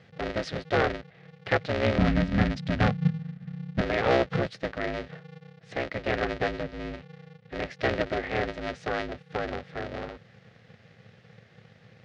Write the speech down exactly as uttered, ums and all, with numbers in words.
When this was done, Captain Nemo and his men stood up. Then they all approached the grave, sank again on bended knee, and extended their hands in a sign of final farewell.